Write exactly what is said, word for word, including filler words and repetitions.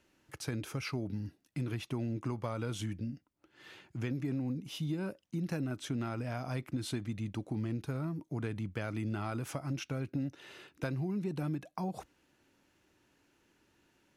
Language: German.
Akzent verschoben in Richtung globaler Süden. Wenn wir nun hier internationale Ereignisse wie die Documenta oder die Berlinale veranstalten, dann holen wir damit auch